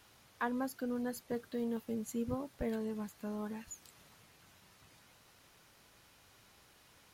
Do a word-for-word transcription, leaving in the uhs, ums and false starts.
Armas con un aspecto inofensivo pero devastadoras.